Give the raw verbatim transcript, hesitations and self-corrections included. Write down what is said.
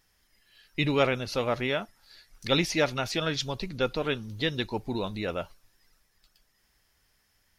Hirugarren ezaugarria, galiziar nazionalismotik datorren jende kopuru handia da.